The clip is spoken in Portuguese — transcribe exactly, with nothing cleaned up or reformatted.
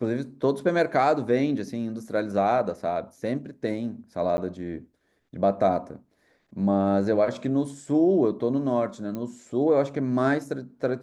Inclusive, todo supermercado vende, assim, industrializada, sabe? Sempre tem salada de, de batata. Mas eu acho que no sul, eu tô no norte, né? No sul, eu acho que é mais tra-